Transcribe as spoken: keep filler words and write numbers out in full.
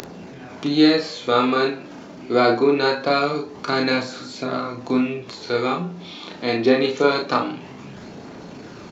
P S Raman, Ragunathar Kanagasuntheram and Jennifer Tham